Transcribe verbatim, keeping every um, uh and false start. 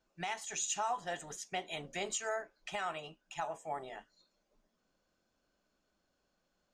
Masters' childhood was spent in Ventura County, California.